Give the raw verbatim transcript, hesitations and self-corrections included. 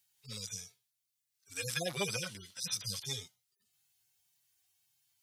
You know what I'm saying? That, that goes that dude. That's just a tough team.